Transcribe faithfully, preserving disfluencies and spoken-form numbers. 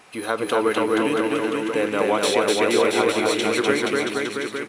If you haven't already, then uh, watch the other video on how to use gingerbread.